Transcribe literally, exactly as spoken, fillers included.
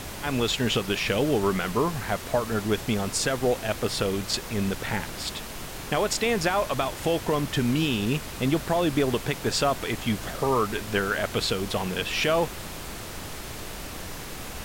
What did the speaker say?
And listeners of the show will remember have partnered with me on several episodes in the past. Now, what stands out about Fulcrum to me, and you'll probably be able to pick this up if you've heard their episodes on this show,